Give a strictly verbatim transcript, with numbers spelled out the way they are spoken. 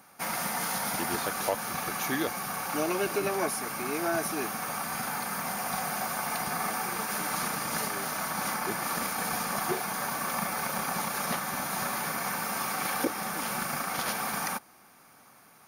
Det bliver så kogt i frityr. Non lo metto la vostra qui, va sì.